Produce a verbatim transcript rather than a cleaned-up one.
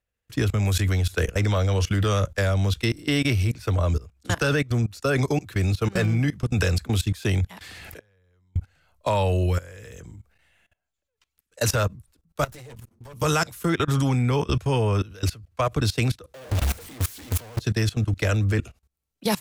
beskæftiger os med musik hver eneste dag. Rigtig mange af vores lyttere er måske ikke helt så meget med. Så stadigvæk, nogle, stadigvæk en ung kvinde, som mm. er ny på den danske musikscene. Ja. Øh, og øh, altså, bare det her, hvor, hvor langt føler du, du er nået på, altså bare på det seneste år, i, i forhold til det, som du gerne vil? Jeg